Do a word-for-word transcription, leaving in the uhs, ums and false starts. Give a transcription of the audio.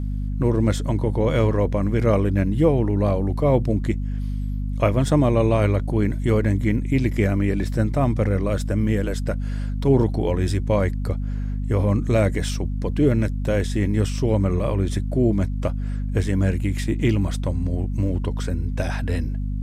Nurmes on koko Euroopan virallinen joululaulukaupunki, aivan samalla lailla kuin joidenkin ilkeämielisten tamperelaisten mielestä Turku olisi paikka, johon lääkesuppo työnnettäisiin, jos Suomella olisi kuumetta esimerkiksi ilmastonmuutoksen tähden.